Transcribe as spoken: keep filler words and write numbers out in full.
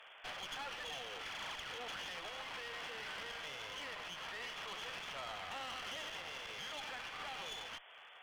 O G U T S M dieciséis ochenta A M localizado.